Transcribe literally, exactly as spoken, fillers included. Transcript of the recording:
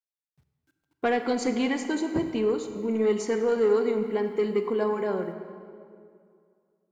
Para conseguir estos objetivos, Buñuel se rodeó de un plantel de colaboradores.